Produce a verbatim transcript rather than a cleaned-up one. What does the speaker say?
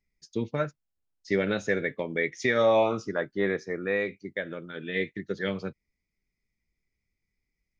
estufas, si van a ser de convección, si la quieres eléctrica, el horno eléctrico, si vamos a